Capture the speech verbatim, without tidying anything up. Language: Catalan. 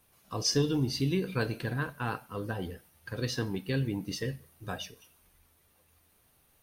El seu domicili radicarà a Aldaia, carrer Sant Miquel vint-i-set, baixos.